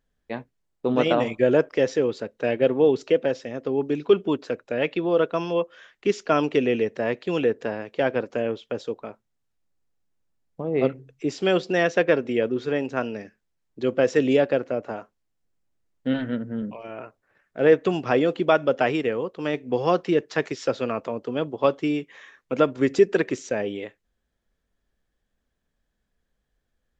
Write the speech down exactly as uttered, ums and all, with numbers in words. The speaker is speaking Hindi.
क्या? तुम नहीं बताओ। नहीं, गलत कैसे हो सकता है? अगर वो उसके पैसे हैं तो वो बिल्कुल पूछ सकता है कि वो रकम वो किस काम के लिए लेता है, क्यों लेता है, क्या करता है उस पैसों का। वही। और इसमें उसने ऐसा कर दिया दूसरे इंसान ने, जो पैसे लिया करता था। हम्म हम्म हम्म। और अरे तुम भाइयों की बात बता ही रहे हो, तो मैं एक बहुत ही अच्छा किस्सा सुनाता हूँ तुम्हें, बहुत ही मतलब विचित्र किस्सा है ये।